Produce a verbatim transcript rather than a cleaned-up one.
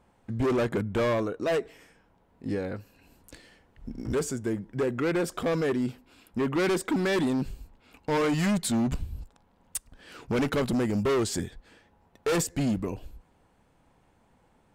be like a dollar. Like, yeah, this is the the greatest comedy, the greatest comedian on YouTube when it comes to making bullshit. S P, bro.